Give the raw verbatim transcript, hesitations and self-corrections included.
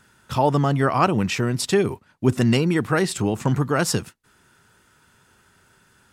Call them on your auto insurance too with the Name Your Price tool from Progressive.